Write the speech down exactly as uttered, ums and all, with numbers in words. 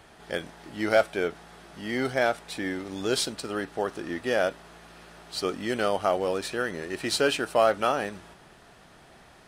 And you have to you have to listen to the report that you get so that you know how well he's hearing you. If he says you're five nine,